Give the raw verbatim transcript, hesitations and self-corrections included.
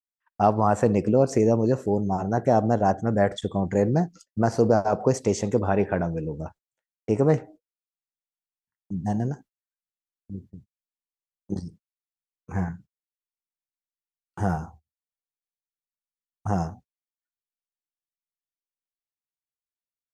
आप वहां से निकलो और सीधा मुझे फोन मारना कि अब मैं रात में बैठ चुका हूँ ट्रेन में, मैं सुबह आपको स्टेशन के बाहर ही खड़ा मिलूंगा। ठीक है भाई। ना ना ना। हाँ हाँ हाँ।